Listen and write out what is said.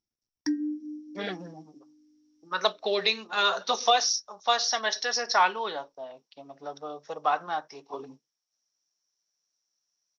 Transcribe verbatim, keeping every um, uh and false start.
हम्म हम्म, हम्म। मतलब कोडिंग तो first first semester से चालू हो जाता है कि मतलब अ, फिर बाद में आती है कोडिंग?